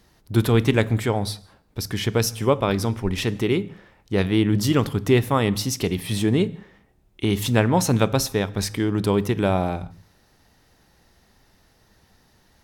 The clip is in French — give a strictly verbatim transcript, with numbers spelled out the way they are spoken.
d'autorité de la concurrence. Parce que je sais pas si tu vois, par exemple, pour les chaînes télé, il y avait le deal entre T F un et M six qui allait fusionner, et finalement, ça ne va pas se faire, parce que l'autorité de la...